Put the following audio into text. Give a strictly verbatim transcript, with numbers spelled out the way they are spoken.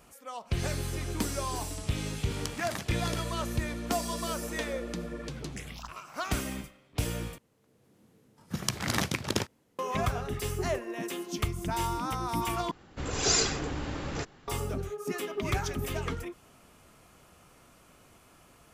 em si Tullo. Yes, Milano Massive, como Massive. Ajá. L S G Sound. Siete por licenciati.